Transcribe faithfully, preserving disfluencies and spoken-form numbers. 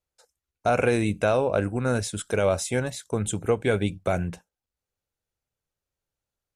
Ha reeditado algunas de sus grabaciones con su propia Big Band.